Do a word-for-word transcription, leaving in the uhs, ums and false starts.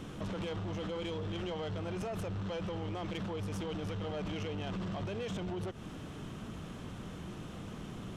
Как я уже говорил, ливневая канализация, поэтому нам приходится сегодня закрывать движение, а в дальнейшем будет закрывать.